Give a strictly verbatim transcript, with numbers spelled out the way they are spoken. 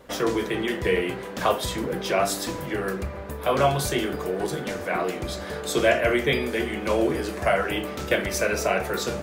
within your day helps you adjust your, I would almost say your goals and your values, so that everything that you know is a priority can be set aside for a certain